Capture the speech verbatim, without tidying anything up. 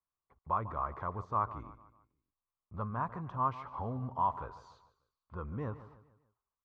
by Guy Kawasaki. The Macintosh Home Office, the myth